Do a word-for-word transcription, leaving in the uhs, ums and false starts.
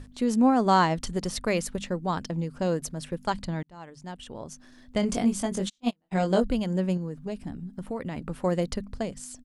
She was more alive to the disgrace which her want of new clothes must reflect on her daughter's nuptials than to any sense of shame at her eloping and living with Wickham a fortnight before they took place.